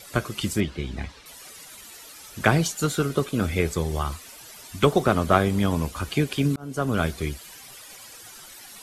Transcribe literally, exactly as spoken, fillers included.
く気づいていない。外出する時の平蔵は、どこかの大名の下級金番侍といって、